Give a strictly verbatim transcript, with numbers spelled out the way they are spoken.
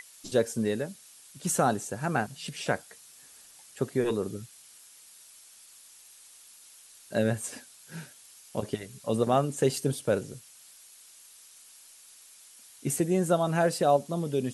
yapacaksın diyelim. İki salise hemen şipşak. Çok iyi olurdu. Evet. Okey. O zaman seçtim süper hızı. İstediğin zaman her şey altına mı dönüş